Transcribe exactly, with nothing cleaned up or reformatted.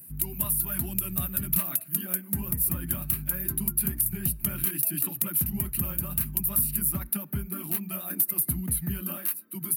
Du machst zwei Runden an einem Tag wie ein Uhrzeiger. Ey, du tickst nicht mehr richtig, doch bleib stur, Kleiner. Und was ich gesagt hab in der Runde eins, das tut mir leid. Du bist